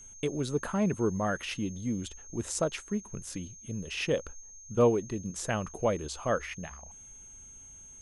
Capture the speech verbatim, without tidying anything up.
It was the kind of remark she had used with such frequency in the ship, though it didn't sound quite as harsh now.